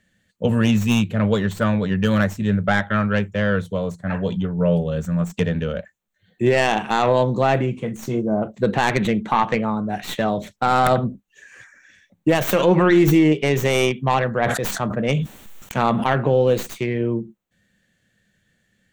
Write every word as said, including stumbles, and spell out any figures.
over easy, kind of what you're selling, what you're doing. I see it in the background right there, as well as kind of what your role is. And let's get into it. Yeah, uh, well, I'm glad you can see the the packaging popping on that shelf. Um, yeah, so Over Easy is a modern breakfast company. Um, our goal is to